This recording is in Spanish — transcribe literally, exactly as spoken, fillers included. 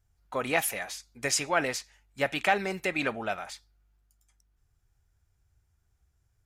coriáceas, desiguales y apicalmente bilobuladas.